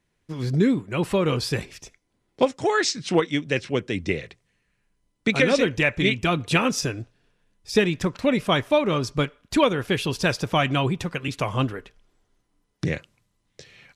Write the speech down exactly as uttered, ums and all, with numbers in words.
It was new. No photos saved. Well, of course, it's what you. That's what they did. Because another it, deputy, it, Doug Johnson, said he took twenty-five photos, but two other officials testified no, he took at least one hundred. Yeah.